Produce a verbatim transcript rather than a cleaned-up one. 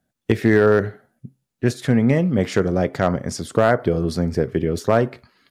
If you're just tuning in, make sure to like, comment, and subscribe to all those links that videos like.